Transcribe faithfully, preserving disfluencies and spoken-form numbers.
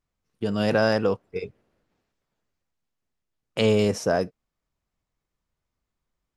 Yo no era de los que... Exacto.